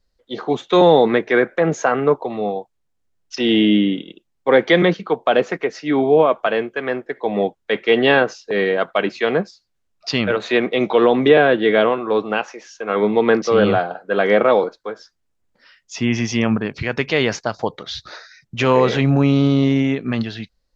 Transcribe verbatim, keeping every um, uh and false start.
Y justo me quedé pensando como si, por aquí en México parece que sí hubo aparentemente como pequeñas eh, apariciones, Sí, pero si en, en Colombia llegaron los nazis en algún momento de sí, la, de la guerra o después. sí, sí, sí, hombre. Fíjate que hay hasta fotos. Ok, Yo soy muy, men, yo soy